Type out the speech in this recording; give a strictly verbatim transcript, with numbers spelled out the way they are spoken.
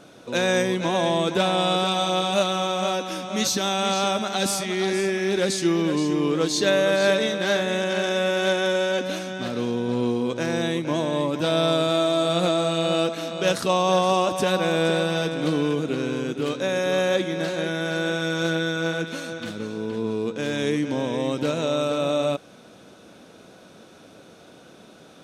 ای مادر میشم اسیر شور و شینت، مرو ای مادر به خاطر نور دو عینت، مرو ای مادر